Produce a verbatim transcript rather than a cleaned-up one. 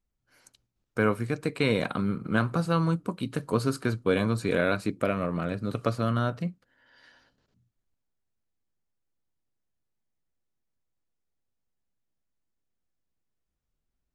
Pero fíjate que a mí me han pasado muy poquitas cosas que se podrían considerar así paranormales. ¿No te ha pasado nada a ti?